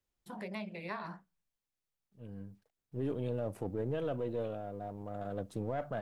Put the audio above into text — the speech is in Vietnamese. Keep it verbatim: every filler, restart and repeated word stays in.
trong cái ngành đấy à? Ừ. Ví dụ như là phổ biến nhất là bây giờ là làm à, lập trình web này,